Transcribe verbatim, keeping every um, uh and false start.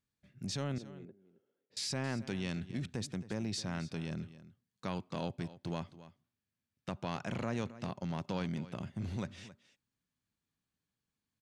niin se on sääntöjen, yhteisten pelisääntöjen kautta opittua tapaa rajoittaa omaa toimintaa. Ja mulle